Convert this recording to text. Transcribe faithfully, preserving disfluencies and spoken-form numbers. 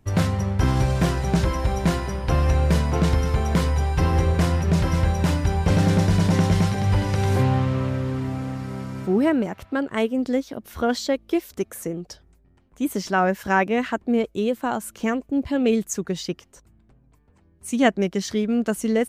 Woher merkt man eigentlich, ob Frösche giftig sind? Diese schlaue Frage hat mir Eva aus Kärnten per Mail zugeschickt. Sie hat mir geschrieben, dass sie letztes